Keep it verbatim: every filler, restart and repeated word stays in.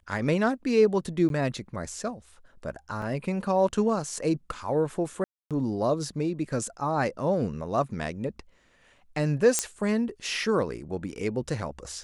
I may not be able to do magic myself, but I can call to us a powerful friend who loves me because I own the love magnet, and this friend surely will be able to help us.